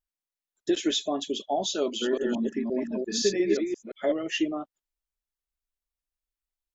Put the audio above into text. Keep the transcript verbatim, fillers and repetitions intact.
This response was also observed among the people of the cities of Hiroshima